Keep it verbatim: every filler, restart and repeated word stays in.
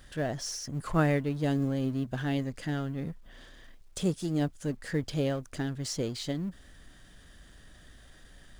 dress?" inquired a young lady behind the counter, taking up the curtailed conversation.